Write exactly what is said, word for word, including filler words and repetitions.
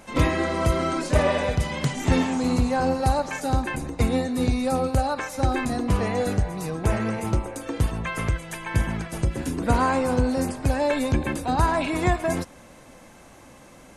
Music. Sing me a love song, any old love song, and take me away. Violins playing, I hear them.